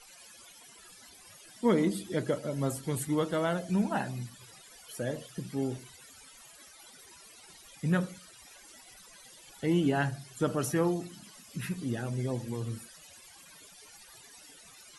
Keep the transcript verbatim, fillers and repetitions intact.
Pois, mas conseguiu acabar num ano. Percebes? Tipo, e não. Aí, já, desapareceu. Já, o Miguel Veloso.